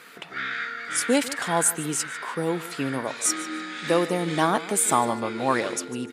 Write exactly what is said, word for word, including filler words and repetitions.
Swift calls these crow funerals, though they're not the solemn memorials we